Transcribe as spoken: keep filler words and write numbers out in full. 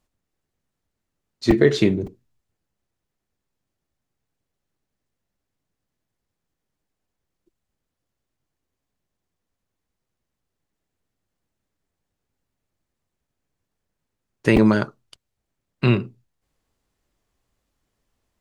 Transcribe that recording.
Divertido. Tem uma. Hum,